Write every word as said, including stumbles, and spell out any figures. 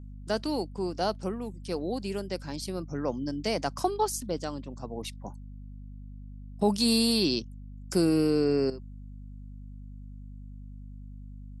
나도 그, 나 별로 그렇게 옷 이런 데 관심은 별로 없는데, 나 컨버스 매장은 좀 가보고 싶어. 거기, 그,